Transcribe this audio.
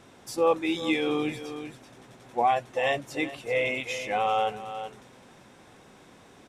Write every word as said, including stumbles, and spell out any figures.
also be used for authentication.